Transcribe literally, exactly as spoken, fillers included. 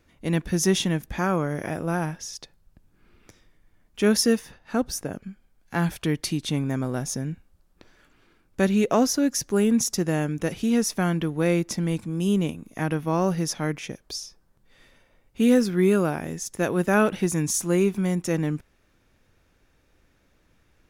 in a position of power at last. Joseph helps them after teaching them a lesson, but he also explains to them that he has found a way to make meaning out of all his hardships. He has realized that without his enslavement and imp-